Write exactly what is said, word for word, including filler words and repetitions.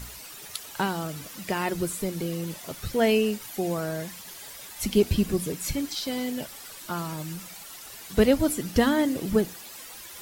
um, God was sending a plague for to get people's attention, um, but it was done with